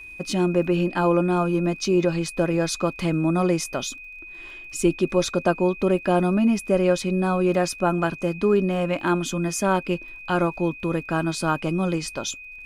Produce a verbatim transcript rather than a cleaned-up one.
Jambebihin aulo naujime chiidohistorioskot hemmunolistos. Sikki poskota kulttuurikaano ministeriösin naujidas pangvarte duineeve amsunne saaki aro kulttuurikaano saakengolistos.